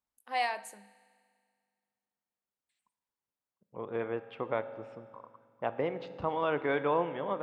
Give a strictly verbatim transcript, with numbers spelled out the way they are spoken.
Hayatım. O, evet çok haklısın. Ya benim için tam olarak öyle olmuyor ama